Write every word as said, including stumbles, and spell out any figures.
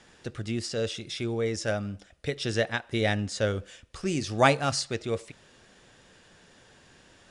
the producer, she, she always um, pitches it at the end. So please write us with your feedback.